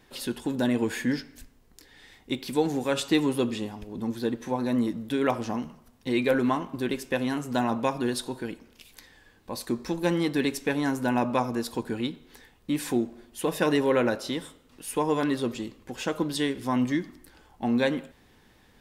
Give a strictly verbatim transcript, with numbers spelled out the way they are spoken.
qui se trouvent dans les refuges et qui vont vous racheter vos objets en gros. Donc vous allez pouvoir gagner de l'argent et également de l'expérience dans la barre de l'escroquerie. Parce que pour gagner de l'expérience dans la barre d'escroquerie, il faut soit faire des vols à la tire, soit revendre les objets. Pour chaque objet vendu, on gagne